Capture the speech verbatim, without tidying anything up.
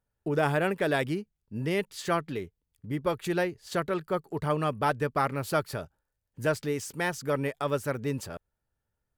उदाहरणका लागि, नेट सटले विपक्षीलाई सटलकक उठाउन बाध्य पार्न सक्छ, जसले स्म्यास गर्ने अवसर दिन्छ।